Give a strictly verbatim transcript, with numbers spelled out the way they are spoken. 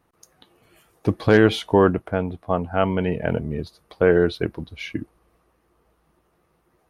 The player's score depends upon how many enemies the player is able to shoot.